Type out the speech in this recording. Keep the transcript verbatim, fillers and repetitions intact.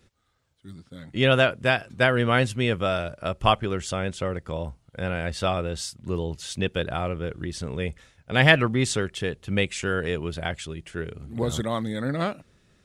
through the thing. You know, that that, that reminds me of a, a popular science article, and I saw this little snippet out of it recently, and I had to research it to make sure it was actually true. Was know? it on the internet?